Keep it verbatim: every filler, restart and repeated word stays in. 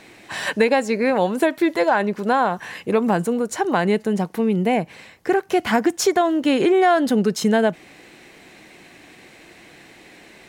내가 지금 엄살 필 때가 아니구나. 이런 반성도 참 많이 했던 작품인데 그렇게 다그치던 게 일 년 정도 지나다